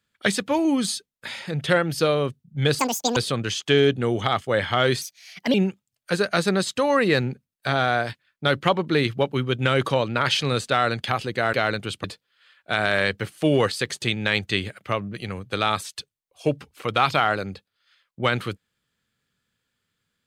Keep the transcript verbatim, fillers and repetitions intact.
I suppose in terms of misunderstood, misunderstood no halfway house, I mean, as a, as an historian, uh, now probably what we would now call nationalist Ireland, Catholic Ireland was uh, before sixteen ninety. Probably, you know, the last hope for that Ireland went with